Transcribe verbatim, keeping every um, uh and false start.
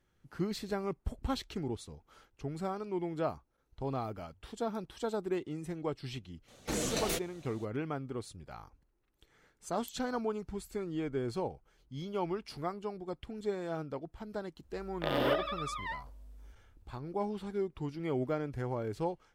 그 시장을 폭파시킴으로써 종사하는 노동자, 더 나아가 투자한 투자자들의 인생과 주식이 수박되는 결과를 만들었습니다. 사우스차이나 모닝포스트는 이에 대해서 이념을 중앙정부가 통제해야 한다고 판단했기 때문이라고 평했습니다. 방과 후 사교육 도중에 오가는 대화에서